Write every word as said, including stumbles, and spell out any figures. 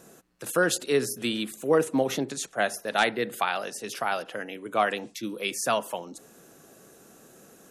The first is the fourth motion to suppress that I did file as his trial attorney regarding to a cell phone.